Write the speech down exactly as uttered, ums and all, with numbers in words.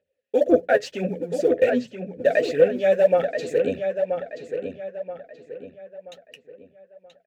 uku a cikin hudu sau ɗari da ashirin ya zama casa'in.